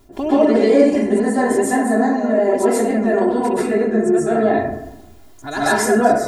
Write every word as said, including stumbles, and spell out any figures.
الطرق البدائيه كانت بالنسبه للانسان زمان كويسه جدا وطرق مفيده جدا بالنسبه له يعني، على عكس دلوقتي.